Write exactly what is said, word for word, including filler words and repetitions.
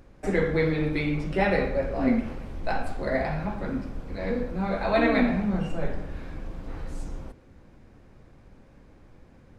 Sort of women being together, but like that's where it happened, you know. And I, when I went home, I was like,